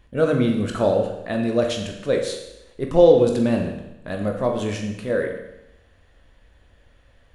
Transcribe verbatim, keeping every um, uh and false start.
Another meeting was called, and the election took place. A poll was demanded, and my proposition carried.